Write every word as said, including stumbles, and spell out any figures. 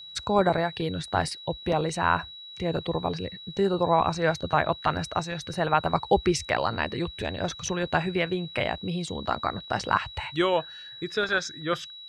skoodaria kiinnostaisi oppia lisää tietoturva-asioista tai ottaa näistä asioista selvää tai vaikka opiskella näitä juttuja, niin olisiko sulla jotain hyviä vinkkejä, että mihin suuntaan kannattaisi lähteä? Joo, itse asiassa jos